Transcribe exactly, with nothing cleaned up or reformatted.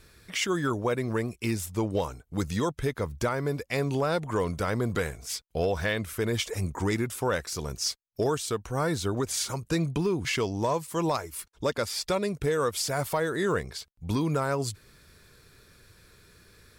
Make sure your wedding ring is the one with your pick of diamond and lab-grown diamond bands, all hand-finished and graded for excellence. Or surprise her with something blue she'll love for life, like a stunning pair of sapphire earrings. Blue Nile's